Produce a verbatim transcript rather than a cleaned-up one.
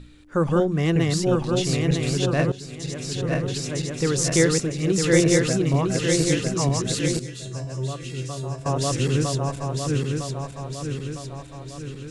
Her whole manner seemed to change for the better. There was scarcely any trace of that mockery of the